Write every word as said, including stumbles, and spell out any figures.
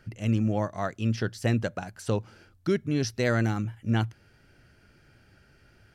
anymore our injured centre back. So good news there, and I'm not